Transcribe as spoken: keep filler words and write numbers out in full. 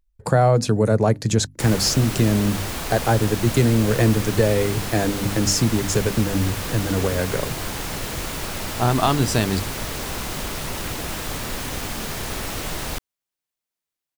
crowds are what I'd like to just kind of sneak in at either the beginning or end of the day and, and see the exhibit, and then and then away I go. I'm, I'm the same as